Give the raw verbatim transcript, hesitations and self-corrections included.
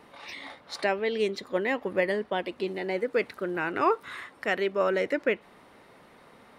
Stove వెలిగించుకొని ఒక వెడల్పాటి గిన్నె అనేది పెట్టుకున్నాను. కర్రీ బౌల్ అయితే పెట్